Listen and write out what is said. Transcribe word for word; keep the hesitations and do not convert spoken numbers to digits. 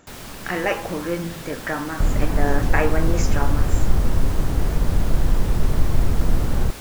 I like Korean the dramas and the Taiwanese dramas.